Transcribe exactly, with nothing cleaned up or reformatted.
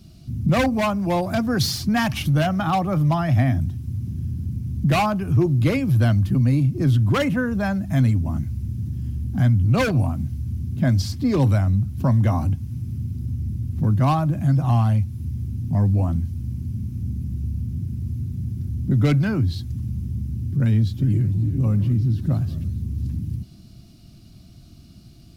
No one will ever snatch them out of my hand. God who gave them to me is greater than anyone, and no one can steal them from God. For God and I are one. The good news. Praise to you, Lord Jesus Christ.